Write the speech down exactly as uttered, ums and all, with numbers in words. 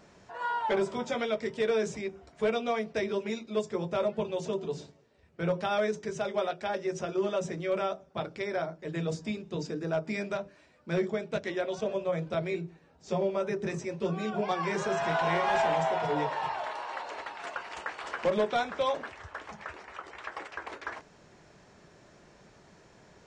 Pero escúchame lo que quiero decir. Fueron noventa y dos mil los que votaron por nosotros. Pero cada vez que salgo a la calle, saludo a la señora parquera, el de los tintos, el de la tienda, me doy cuenta que ya no somos noventa mil, somos más de trescientos mil bumangueses que creemos en este proyecto. Por lo tanto,